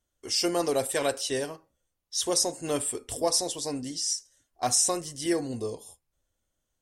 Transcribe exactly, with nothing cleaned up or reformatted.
Chemin de la Ferlatière, soixante-neuf, trois cent soixante-dix à Saint-Didier-au-Mont-d'Or